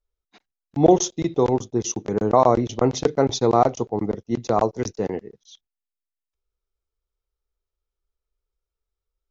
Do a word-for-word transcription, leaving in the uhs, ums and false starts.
Molts títols de superherois van ser cancel·lats o convertits a altres gèneres.